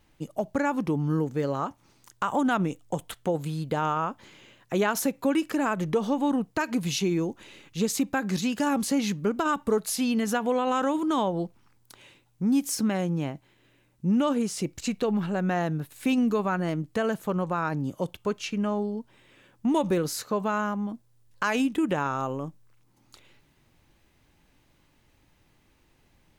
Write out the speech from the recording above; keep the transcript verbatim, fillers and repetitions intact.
opravdu mluvila a ona mi odpovídá a já se kolikrát do hovoru tak vžiju, že si pak říkám, seš blbá, proč si ji nezavolala rovnou. Nicméně nohy si při tomhle mém fingovaném telefonování odpočinou, mobil schovám a jdu dál.